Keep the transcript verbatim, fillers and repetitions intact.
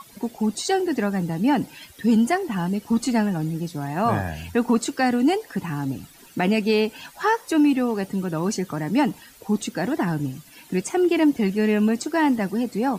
그리고 고추장도 들어간다면 된장 다음에 고추장을 넣는 게 좋아요. 네. 그리고 고춧가루는 그 다음에. 만약에 화학조미료 같은 거 넣으실 거라면 고춧가루 다음에. 그리고 참기름, 들기름을 추가한다고 해도요.